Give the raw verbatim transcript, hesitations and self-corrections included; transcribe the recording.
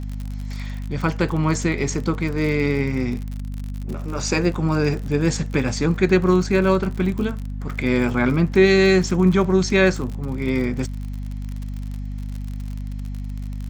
Le falta como ese, ese toque de... No, no sé, de como de, de desesperación que te producía las otras películas. Porque realmente, según yo, producía eso. Como que... Des